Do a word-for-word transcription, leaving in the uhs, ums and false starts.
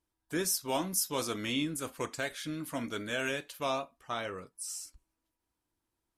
This once was a means of protection from the Neretva pirates.